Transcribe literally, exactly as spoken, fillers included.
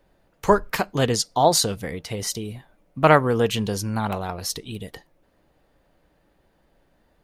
Pork cutlet is also very tasty, but our religion does not allow us to eat it.